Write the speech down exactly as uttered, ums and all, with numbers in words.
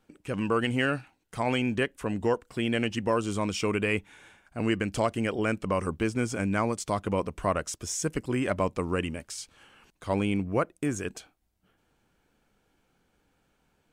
Kevin Bergen here. Colleen Dick from Gorp Clean Energy Bars is on the show today, and we've been talking at length about her business, and now let's talk about the product, specifically about the Ready Mix. Colleen, what is it?